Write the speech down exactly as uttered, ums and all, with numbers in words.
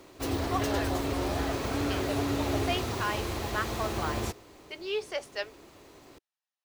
Save time, map online. The new system